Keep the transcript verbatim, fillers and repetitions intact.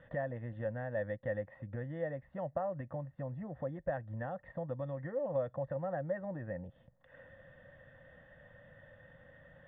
Fiscale et régionale avec Alexis Goyer. Alexis, on parle des conditions de vie au foyer Père Guinard qui sont de bon augure euh, concernant la maison des aînés.